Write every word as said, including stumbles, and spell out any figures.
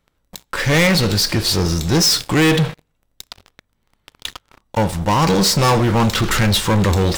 Okay, so this gives us this grid of bottles. Now we want to transform the whole